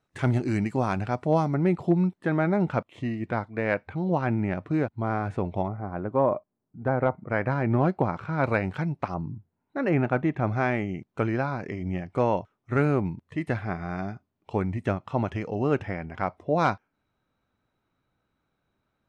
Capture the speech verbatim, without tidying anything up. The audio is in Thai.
ทำอย่างอื่นดีกว่านะครับเพราะว่ามันไม่คุ้มจะมานั่งขับขี่ตากแดดทั้งวันเนี่ยเพื่อมาส่งของอาหารแล้วก็ได้รับรายได้น้อยกว่าค่าแรงขั้นต่ำนั่นเองนะครับที่ทำให้กอริลลาเองเนี่ยก็เริ่มที่จะหาคนที่จะเข้ามาเทคโอเวอร์แทนนะครับเพราะว่า